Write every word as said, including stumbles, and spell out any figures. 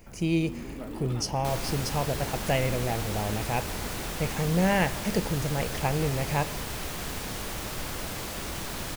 ที่คุณชอบชื่นชอบและประทับใจในโรงแรมของเรานะครับในครั้งหน้าถ้าเกิดคุณจะมาอีกครั้งหนึ่งนะครับ